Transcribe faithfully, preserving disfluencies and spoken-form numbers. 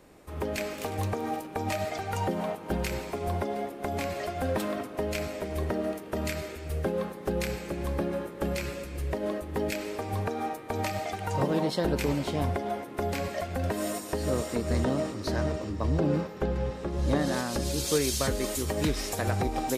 Okay na siya, luto na siya. So, kita nyo, ang sarap, ang bango, no? Yan ang Ikoy Barbecue Fish, Talakitok.